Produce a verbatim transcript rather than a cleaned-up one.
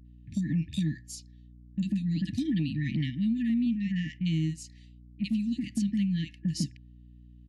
certain parts of the world economy right now. And what I mean by that is, if you look at something like this,